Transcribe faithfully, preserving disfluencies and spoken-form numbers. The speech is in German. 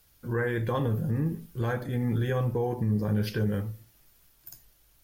Ray Donovan leiht ihm Leon Bowden seine Stimme.